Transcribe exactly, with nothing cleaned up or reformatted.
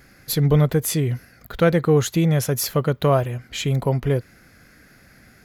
îți îmbunătăți, cu toate că o știi nesatisfăcătoare și incomplet.